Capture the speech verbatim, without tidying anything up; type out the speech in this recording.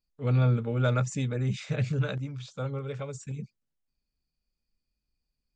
وانا اللي بقول على نفسي بقالي ان انا قديم في الشطرنج، وانا بقالي خمس سنين.